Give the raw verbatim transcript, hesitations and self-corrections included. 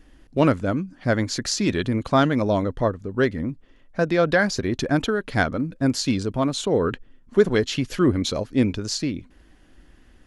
One of them, having succeeded in climbing along a part of the rigging, had the audacity to enter a cabin and seize upon a sword, with which he threw himself into the sea.